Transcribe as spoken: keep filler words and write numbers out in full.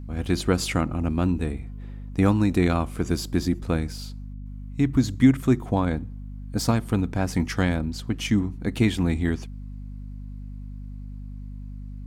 at his restaurant on a Monday, the only day off for this busy place. It was beautifully quiet, aside from the passing trams, which you occasionally hear through.